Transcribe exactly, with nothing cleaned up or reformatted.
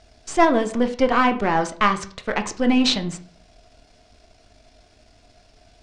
Sella's lifted eyebrows asked for explanations.